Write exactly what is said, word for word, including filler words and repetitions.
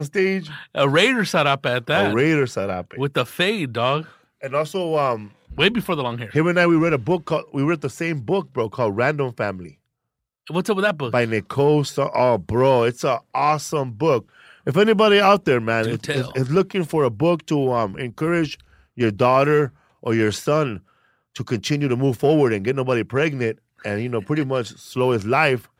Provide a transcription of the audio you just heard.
stage. A Raider Sarape at that. A Raider Sarape. With the fade, dog. And also, um, way before the long hair. Him and I, we read a book called, we read the same book, bro, called Random Family. What's up with that book? By Nicole. Oh, bro, it's an awesome book. If anybody out there, man, is, is, is looking for a book to um encourage your daughter or your son to continue to move forward and get nobody pregnant and, you know, pretty much slow his life,